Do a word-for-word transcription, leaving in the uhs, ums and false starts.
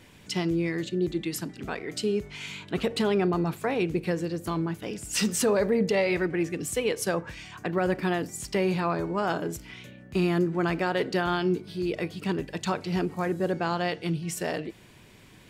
ten years, you need to do something about your teeth. And I kept telling him I'm afraid because it is on my face. And so every day everybody's gonna see it. So I'd rather kind of stay how I was. And when I got it done, he, he kind of, I talked to him quite a bit about it, and he said,